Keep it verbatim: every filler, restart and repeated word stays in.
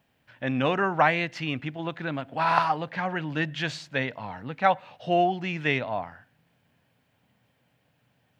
and notoriety, and people look at them like, wow, look how religious they are. Look how holy they are.